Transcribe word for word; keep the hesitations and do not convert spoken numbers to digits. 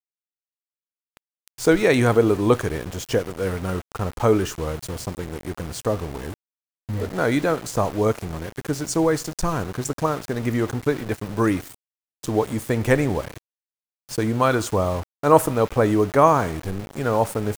So yeah, you have a little look at it and just check that there are no kind of Polish words or something that you're going to struggle with. Yeah. But no, you don't start working on it because it's a waste of time, because the client's going to give you a completely different brief to what you think anyway. So you might as well, and often they'll play you a guide, and you know, often if